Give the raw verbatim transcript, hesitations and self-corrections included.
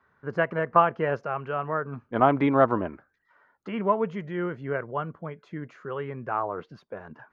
The Tech Connect Podcast. I'm John Martin. And I'm Dean Reverman. Dean, what would you do if you had one point two trillion dollars to spend?